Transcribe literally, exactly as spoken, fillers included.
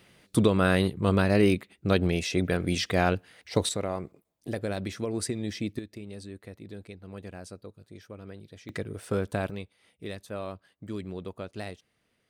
tudomány ma már elég nagy mélységben vizsgál, sokszor a legalábbis valószínűsítő tényezőket, időnként a magyarázatokat is valamennyire sikerül föltárni, illetve a gyógymódokat lehet